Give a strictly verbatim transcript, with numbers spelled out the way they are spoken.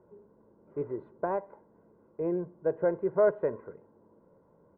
It is back in the twenty-first century.